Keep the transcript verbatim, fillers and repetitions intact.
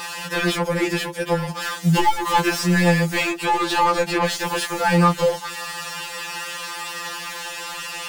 でしょこれいいでしょうけども、どうかですね、勉強の邪魔だけはしてほしくないなと。